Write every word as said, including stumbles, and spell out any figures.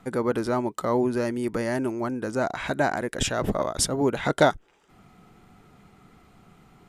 na gaba da za mu kawo za mu yi bayanin wanda za a haɗa a riƙa shafawa. Saboda haka